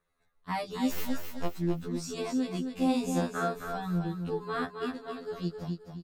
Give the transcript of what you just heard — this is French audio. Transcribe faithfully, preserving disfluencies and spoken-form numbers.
Alice est le douzième des quinze enfants de Thomas et de Marguerite.